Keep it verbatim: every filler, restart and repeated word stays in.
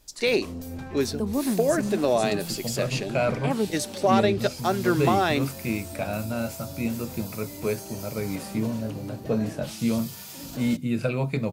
state, who is fourth in the line of succession, is plotting to undermine. Que cada nada están pidiendo que un repuesto, una revisión, alguna actualización, y, y es algo que no